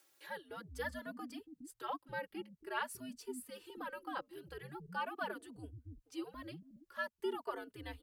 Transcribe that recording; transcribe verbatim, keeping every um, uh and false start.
ଏହା ଲଜ୍ଜାଜନକ ଯେ ଷ୍ଟକ୍ ମାର୍କେଟ୍ କ୍ରାଶ୍ ହୋଇଛି ସେହିମାନଙ୍କ ଆଭ୍ୟନ୍ତରୀଣ କାରବାର ଯୋଗୁଁ ଯେଉଁମାନେ ଖାତିର କରନ୍ତି ନାହିଁ।